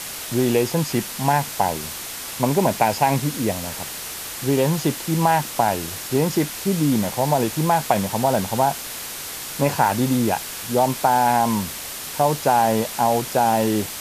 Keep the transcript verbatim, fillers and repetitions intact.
relationship มากไปมันก็เหมือนตาช่างที่เอียงนะครับ relationship ที่มากไป relationship ที่ดีหมายความว่าอะไรที่มากไปหมายความว่าอะไรหมายความว่าในขาดีๆอ่ะยอมตามเข้าใจเอาใจ